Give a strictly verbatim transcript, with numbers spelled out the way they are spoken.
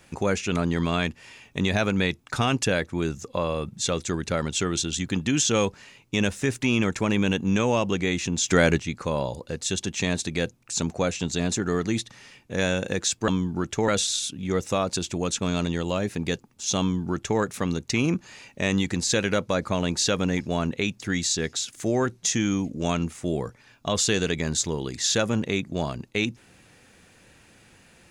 question on your mind and you haven't made contact with uh, South Shore Retirement Services, you can do so in a fifteen or twenty minute no-obligation strategy call. It's just a chance to get some questions answered, or at least uh, express your thoughts as to what's going on in your life and get some retort from the team. And you can set it up by calling seven eight one, eight three six, four two one four. I'll say that again slowly, seven eight one, eight